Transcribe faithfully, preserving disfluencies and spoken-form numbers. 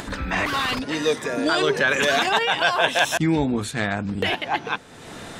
Come on. You looked at it. One, I looked at it. Really? Oh, you almost had me.